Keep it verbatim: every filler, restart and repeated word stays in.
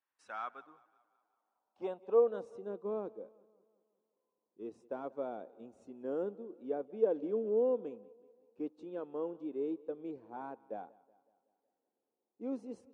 sábado, que entrou na sinagoga. Estava ensinando e havia ali um homem que tinha a mão direita mirrada. E os